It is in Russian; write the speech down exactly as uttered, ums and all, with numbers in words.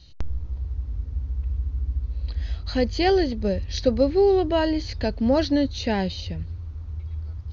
хотелось бы чтобы вы улыбались как можно чаще